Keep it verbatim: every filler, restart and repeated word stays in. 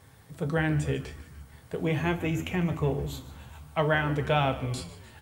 for granted that we have these chemicals around the gardens